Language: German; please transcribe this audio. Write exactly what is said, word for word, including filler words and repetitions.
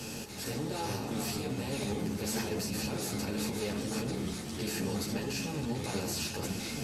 Sender haben vier Meldungen, weshalb sie Pflanzen telefonieren können, die für uns Menschen nur Ballast stammen.